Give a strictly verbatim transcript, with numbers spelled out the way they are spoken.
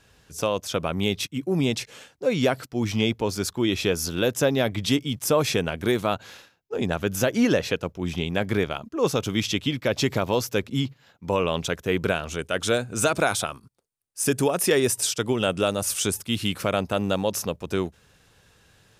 Co trzeba mieć i umieć, no i jak później pozyskuje się zlecenia, gdzie i co się nagrywa, no i nawet za ile się to później nagrywa. Plus oczywiście kilka ciekawostek i bolączek tej branży, także zapraszam. Sytuacja jest szczególna dla nas wszystkich i kwarantanna mocno po tył